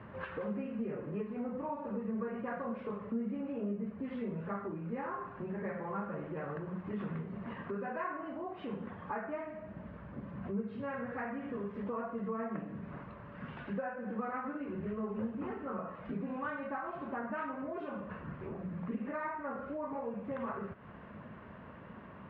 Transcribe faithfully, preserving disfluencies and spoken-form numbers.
В том-то и дело. Если мы просто будем говорить о том, что на Земле недостижим никакой идеал, никакая полнота идеала недостижима, то тогда мы, в общем, опять начинаем находиться в ситуации дуализма. Ситуация этого разрыва земного и небесного и понимание того, что тогда мы можем прекрасно формулу тему